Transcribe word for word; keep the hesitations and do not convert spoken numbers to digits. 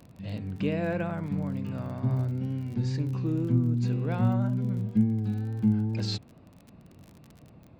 and get our morning on. This includes a run, a